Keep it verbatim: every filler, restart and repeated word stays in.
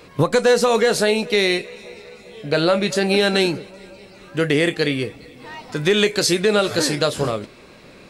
वक्त ऐसा हो गया सही कि गल्लां भी चंगियां नहीं जो ढेर करिए तो दिल एक कसीदे नाल कसीदा सुनावे।